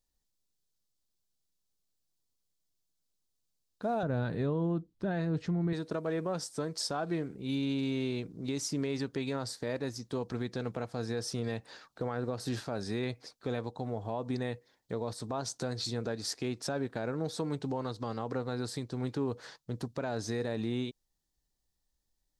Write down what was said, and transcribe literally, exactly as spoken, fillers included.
Cara, eu, é, no último mês eu trabalhei bastante, sabe? E, e esse mês eu peguei umas férias e tô aproveitando para fazer assim, né? O que eu mais gosto de fazer, que eu levo como hobby, né? Eu gosto bastante de andar de skate, sabe, cara? Eu não sou muito bom nas manobras, mas eu sinto muito, muito prazer ali.